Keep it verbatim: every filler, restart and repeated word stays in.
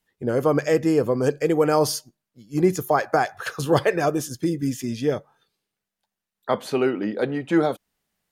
You know, if I'm Eddie, if I'm anyone else, you need to fight back because right now this is P B C's year. Absolutely. And you do have